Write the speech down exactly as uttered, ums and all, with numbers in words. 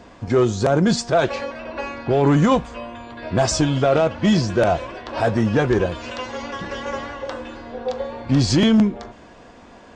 gözlərimiz tək qoruyub nəsillərə biz də hədiyyə verək. Bizim